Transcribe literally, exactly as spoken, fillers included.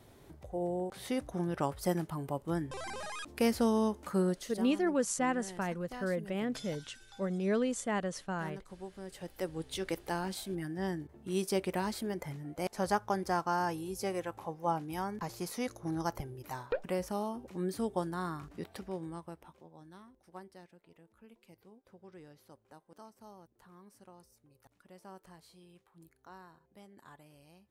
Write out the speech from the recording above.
수익 공유를 없애는 방법은 계속 그 But neither was satisfied with her advantage or nearly satisfied. 그 부분을 절대 못 주겠다 하시면은 이의제기를 하시면 되는데 저작권자가 이의제기를 거부하면 다시 수익 공유가 됩니다. 그래서 음소거나 유튜브 음악을 바꾸거나 구간 자르기를 클릭해도 도구를 열 수 없다고 떠서 당황스러웠습니다. 그래서 다시 보니까 맨 아래에